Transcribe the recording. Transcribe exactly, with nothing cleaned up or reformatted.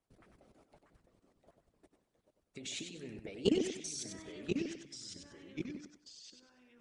Did she even bathe?